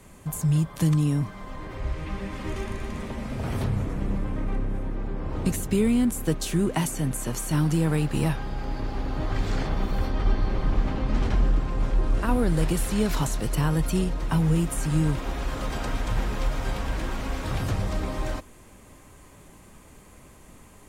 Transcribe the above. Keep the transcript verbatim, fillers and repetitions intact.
Let's meet the new. Experience the true essence of Saudi Arabia. Our legacy of hospitality awaits you.